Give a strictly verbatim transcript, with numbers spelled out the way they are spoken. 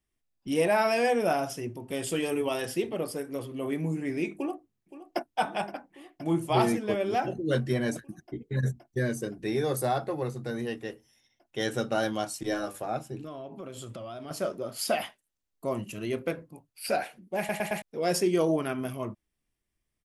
Y era de verdad, sí, porque eso yo lo iba a decir, pero se- lo, lo vi muy ridículo. Muy fácil, de Ridículo, verdad. porque tiene, tiene, tiene sentido, exacto, por eso te dije que, que esa está demasiado fácil. No, por eso estaba demasiado. O sea, concho, yo pe- o sea, te voy a decir yo una mejor.